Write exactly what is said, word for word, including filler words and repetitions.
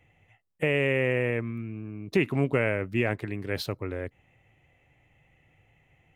Ehm, sì, comunque via anche l'ingresso a quelle